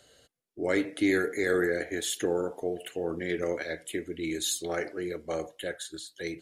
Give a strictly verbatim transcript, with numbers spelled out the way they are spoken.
White Deer Area historical tornado activity is slightly above Texas state line.